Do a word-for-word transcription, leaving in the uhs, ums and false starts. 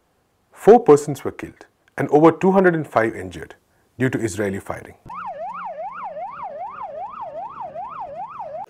Four persons were killed and over two hundred five injured due to Israeli firing.